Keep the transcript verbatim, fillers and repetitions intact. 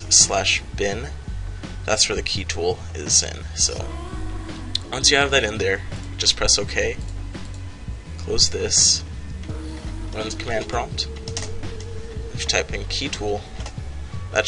slash bin. That's where the key tool is in. So once you have that in there, just press OK, close this, run the command prompt. If you type in key tool,